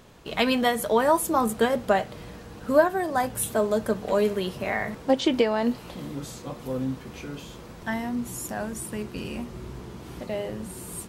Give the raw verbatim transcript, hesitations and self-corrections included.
I mean, this oil smells good, but whoever likes the look of oily hair. What you doing? I'm just uploading pictures. I am so sleepy. It is